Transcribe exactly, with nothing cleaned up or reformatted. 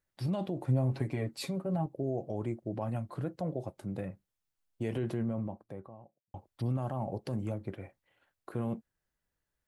누나도 그냥 되게 친근하고 어리고 마냥 그랬던 것 같은데, 예를 들면 막 내가 막 누나랑 어떤 이야기를 해. 그런,